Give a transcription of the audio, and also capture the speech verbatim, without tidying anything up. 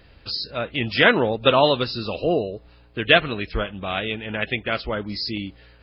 uh, in general, but all of us as a whole, they're definitely threatened by, and, and I think that's why we see